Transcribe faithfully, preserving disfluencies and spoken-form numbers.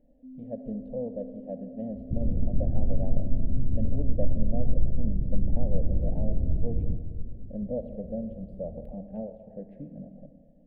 He had been told that he had advanced money on behalf of Alice, in order that he might obtain some power over Alice's fortune, and thus revenge himself upon Alice for her treatment of him.